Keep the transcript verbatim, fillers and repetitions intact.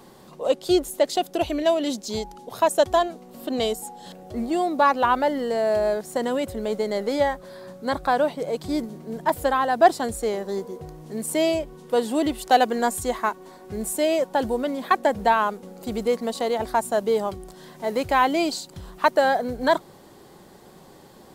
واكيد استكشفت روحي من اول جديد وخاصه في الناس. اليوم بعد العمل سنوات في الميدان هذايا نلقى روحي اكيد ناثر على برشا نساء غيري، نساء توجهوا لي باش طلب النصيحه، نساء طلبوا مني حتى الدعم في بدايه المشاريع الخاصه بهم. هذاك علاش حتى نرقى